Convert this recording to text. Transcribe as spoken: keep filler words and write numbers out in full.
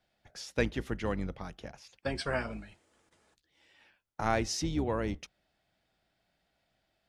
Thank you for joining the podcast. Thanks for having me. I see you are a